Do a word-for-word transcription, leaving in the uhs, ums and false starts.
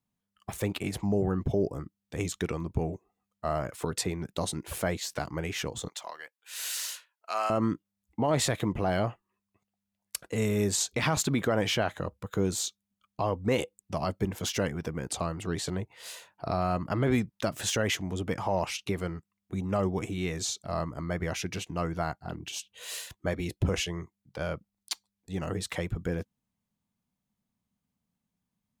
I think it's more important that he's good on the ball uh, for a team that doesn't face that many shots on target. Um, my second player is, it has to be Granit Xhaka, because I admit that I've been frustrated with him at times recently. Um, and maybe that frustration was a bit harsh given we know what he is. Um, and maybe I should just know that, and just maybe he's pushing the, you know, his capability.